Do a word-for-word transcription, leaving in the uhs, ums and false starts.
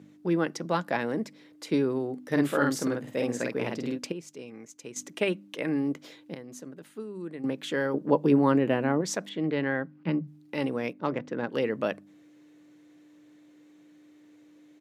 We went to Block Island to confirm some of the things, like we had to do tastings, taste the cake and and some of the food and make sure what we wanted at our reception dinner. And anyway, I'll get to that later, but